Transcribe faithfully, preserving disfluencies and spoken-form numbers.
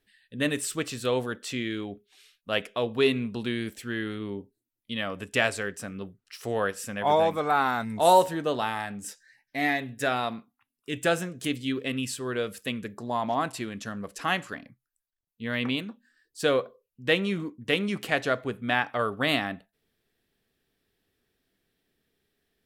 And then it switches over to like a wind blew through, you know, the deserts and the forests and everything. All the lands. All through the lands. And um, it doesn't give you any sort of thing to glom onto in terms of time frame. You know what I mean? So then you then you catch up with Matt or Rand.